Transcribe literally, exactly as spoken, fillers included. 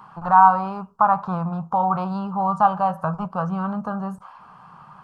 grave para que mi pobre hijo salga de esta situación. Entonces,